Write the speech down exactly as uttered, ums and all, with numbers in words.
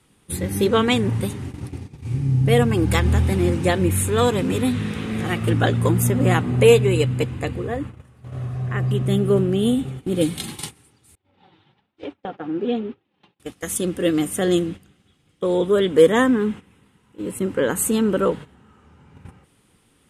sucesivamente. Pero me encanta tener ya mis flores, miren, para que el balcón se vea bello y espectacular. Aquí tengo mi, miren, esta también, esta siempre me salen todo el verano. Yo siempre la siembro